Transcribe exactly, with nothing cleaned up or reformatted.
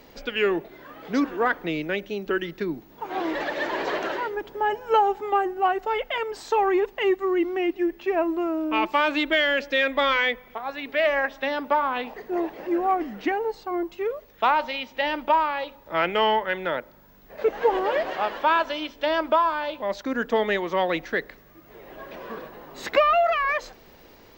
Rest of you, Knute Rockne, nineteen thirty-two. Oh, Kermit, my love, my life, I am sorry if Avery made you jealous. Uh, Fozzie Bear, stand by. Fozzie Bear, stand by. So you are jealous, aren't you? Fozzie, stand by. Uh, no, I'm not. But why? Uh, Fozzie, stand by. Well, Scooter told me it was all a trick. Scooter!